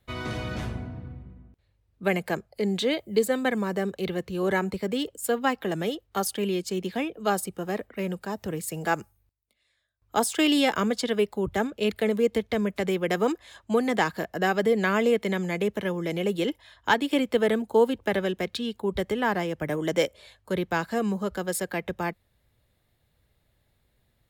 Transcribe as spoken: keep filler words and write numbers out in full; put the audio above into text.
வணக்கம். இன்று டிசம்பர் மாதம் இருபத்தி ஓராம் திகதி செவ்வாய்க்கிழமை. ஆஸ்திரேலிய செய்திகள் வாசிப்பவர் ரேணுகா துரைசிங்கம். ஆஸ்திரேலிய அமைச்சரவை கூட்டம் ஏற்கனவே திட்டமிட்டதை விடவும் முன்னதாக, அதாவது நாளைய தினம் நடைபெறவுள்ள நிலையில் அதிகரித்து வரும் கோவிட் பரவல் பற்றி இக்கூட்டத்தில் ஆராயப்பட உள்ளது. குறிப்பாக முகக்கவச கட்டுப்பாட்டு